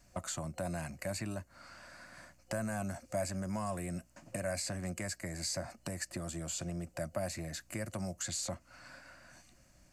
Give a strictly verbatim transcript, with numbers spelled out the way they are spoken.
Jakso on tänään käsillä. Tänään pääsemme maaliin eräässä hyvin keskeisessä tekstiosiossa, nimittäin pääsiäiskertomuksessa.